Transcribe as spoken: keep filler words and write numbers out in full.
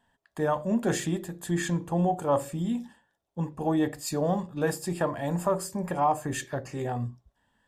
Der Unterschied zwischen Tomographie und Projektion lässt sich am einfachsten graphisch erklären.